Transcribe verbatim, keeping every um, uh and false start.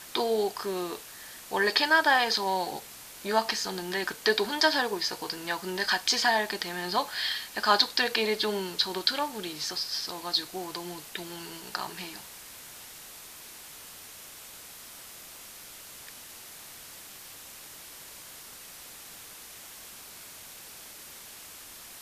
또 그 원래 캐나다에서 유학했었는데 그때도 혼자 살고 있었거든요. 근데 같이 살게 되면서 가족들끼리 좀 저도 트러블이 있었어가지고 너무 동감해요.